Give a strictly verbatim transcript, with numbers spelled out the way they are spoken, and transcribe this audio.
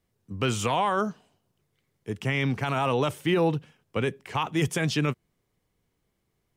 bizarre. It came kind of out of left field, but it caught the attention of